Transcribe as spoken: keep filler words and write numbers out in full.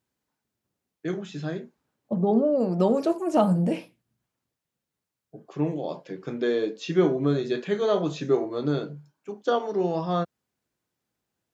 일곱 시 사이? 어, 너무 너무 조금 자는데? 어, 그런 것 같아. 근데 집에 오면 이제 퇴근하고 집에 오면은 쪽잠으로 한